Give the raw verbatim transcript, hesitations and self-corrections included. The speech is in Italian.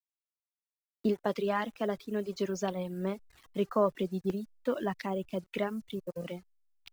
Il patriarca latino di Gerusalemme ricopre di diritto la carica di Gran Priore.